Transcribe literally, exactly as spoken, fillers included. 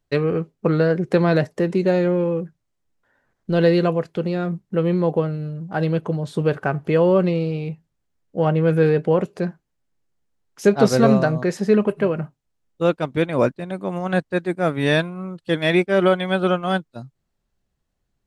Eh, por la- el tema de la estética, yo no le di la oportunidad. Lo mismo con animes como Supercampeón y, o animes de deporte. Excepto Ah, Slam Dunk, pero ese sí lo encontré bueno. todo el campeón igual tiene como una estética bien genérica de los animes de los noventa.